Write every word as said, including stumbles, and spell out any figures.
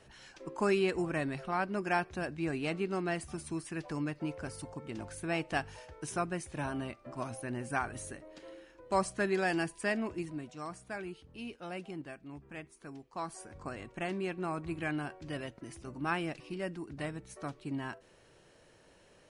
koji je u vreme hladnog rata bio jedino mesto susreta umetnika sukobljenog sveta s obe strane gvozdene zavese. Postavila je na scenu između ostalih i legendarnu predstavu Kosa, koja je premijerno odigrana devetnaestog maja hiljadu devetsto